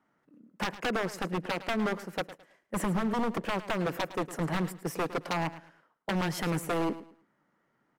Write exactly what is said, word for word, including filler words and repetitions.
tackade oss för att vi pratade om det också. För att, liksom, han vill inte prata om det för att det är ett sånt hemskt beslut att ta om man känner sig